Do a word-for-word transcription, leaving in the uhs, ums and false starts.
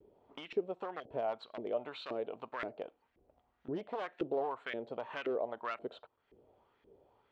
each of the thermal pads on the underside of the bracket. Reconnect the blower fan to the header on the graphics card.